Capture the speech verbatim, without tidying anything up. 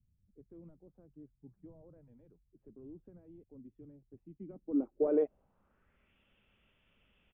Esto es una cosa que surgió ahora en enero. Se producen ahí condiciones específicas por las cuales